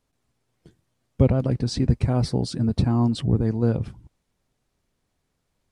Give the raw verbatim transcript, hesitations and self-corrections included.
But I'd like to see the castles in the towns where they live.